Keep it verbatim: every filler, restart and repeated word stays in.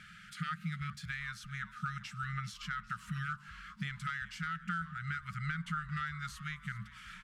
talking about today as we approach Romans chapter four, the entire chapter. I met with a mentor of mine this week, and